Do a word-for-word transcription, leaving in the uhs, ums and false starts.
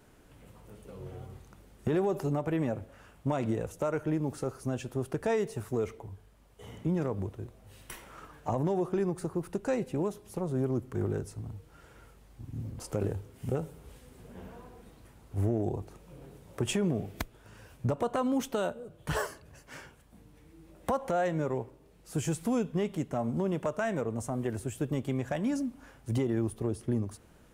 Или вот, например, магия. В старых Linux, значит, вы втыкаете флешку и не работает. А в новых Linux вы втыкаете, и у вас сразу ярлык появляется на столе. Да? Вот. Почему? Да потому что по таймеру существует некий там, ну не по таймеру, на самом деле, существует некий механизм в дереве устройств Linux,